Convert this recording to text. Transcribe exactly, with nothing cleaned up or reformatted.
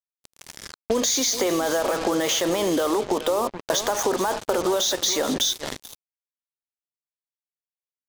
Un sistema de reconeixement de locutor està format per dues seccions.